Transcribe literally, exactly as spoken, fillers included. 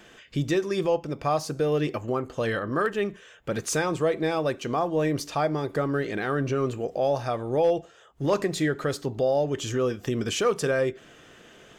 He did leave open the possibility of one player emerging, but it sounds right now like Jamal Williams, Ty Montgomery, and Aaron Jones will all have a role. Look into your crystal ball, which is really the theme of the show today.